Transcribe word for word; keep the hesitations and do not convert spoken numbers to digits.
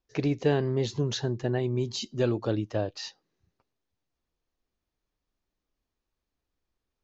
Descrita en més d'un centenar i mig de localitats.